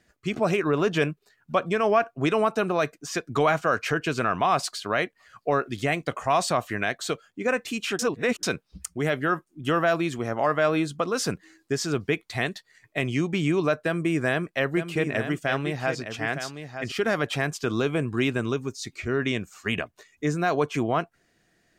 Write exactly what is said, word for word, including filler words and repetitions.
People hate religion, but you know what? We don't want them to like sit, go after our churches and our mosques, right? Or yank the cross off your neck. So you got to teach your, listen, we have your, your values, we have our values, but listen, this is a big tent and you be you, let them be them. Every them kid and every family every has kid, a chance has and should have a chance to live and breathe and live with security and freedom. Isn't that what you want?